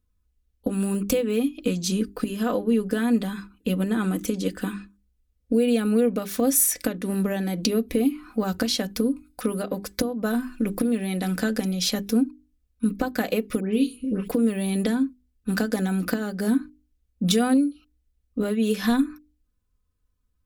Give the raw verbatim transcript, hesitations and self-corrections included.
omu ntebe egi kwiha obu Uganda ebona amategeka. William Wilberforce Kadumbura na Diop wakashatu kuruga October rukumi rwenda nkaaga n'eshatu mpaka April rukumi rwenda nkaaga na mukaaga. John babiha